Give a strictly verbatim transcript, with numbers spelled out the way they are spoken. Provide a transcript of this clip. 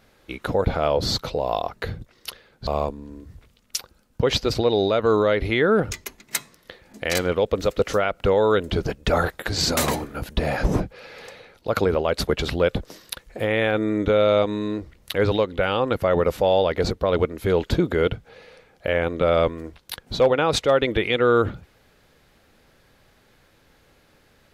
the courthouse clock. Um, push this little lever right here, and it opens up the trap door into the dark zone of death. Luckily, the light switch is lit. And um, there's a look down. If I were to fall, I guess it probably wouldn't feel too good. And um, so we're now starting to enter